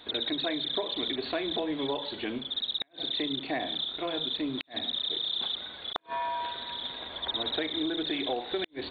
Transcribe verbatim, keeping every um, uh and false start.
uh, contains approximately the same volume of oxygen as a tin can. Could I have the tin can, please? I'm taking the liberty of filling this